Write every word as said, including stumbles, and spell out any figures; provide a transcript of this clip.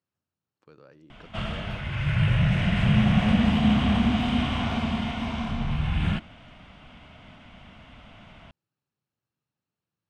puedo ahí continuar.